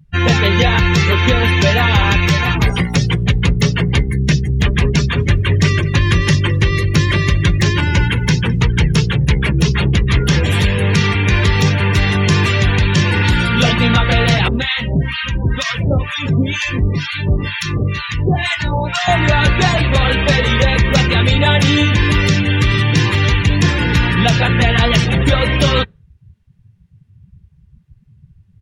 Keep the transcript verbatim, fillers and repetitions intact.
Desde ya, no quiero esperar. La última pelea me costó vivir. Pero dolió aquel golpe directo hacia mi nariz. La cartera ya escupió todo.